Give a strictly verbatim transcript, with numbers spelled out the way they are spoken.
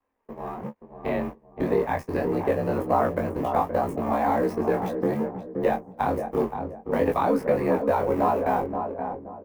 And do they accidentally get into the flower beds and chop down some of my irises every spring? Yeah, absolutely. Right? If I was cutting it, that would not have happened.